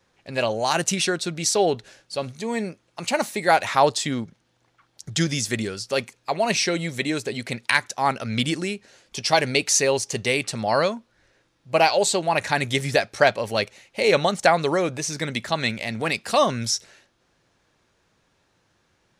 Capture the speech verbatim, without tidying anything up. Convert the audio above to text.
and that a lot of t-shirts would be sold. So I'm doing, I'm trying to figure out how to do these videos. Like, I want to show you videos that you can act on immediately to try to make sales today, tomorrow. But I also want to kind of give you that prep of like, hey, a month down the road, this is going to be coming. And when it comes,